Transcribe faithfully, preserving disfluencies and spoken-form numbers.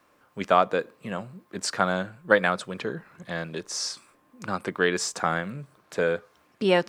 we thought that, you know, it's kind of, right now it's winter, and it's not the greatest time to be out